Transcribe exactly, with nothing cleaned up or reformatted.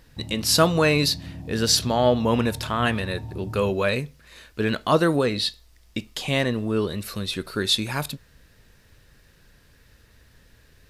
In some ways, is a small moment of time and it will go away. But in other ways, it can and will influence your career. So you have to